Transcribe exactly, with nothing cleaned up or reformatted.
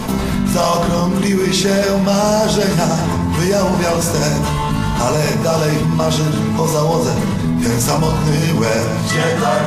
Zaokrągliły się marzenia, wyjałowiał stek, ale dalej marzy o załodze ten samotny łeb.